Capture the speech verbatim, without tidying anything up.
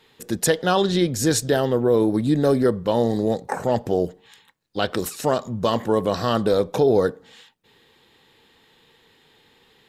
If the technology exists down the road where you know your bone won't crumple like a front bumper of a Honda Accord,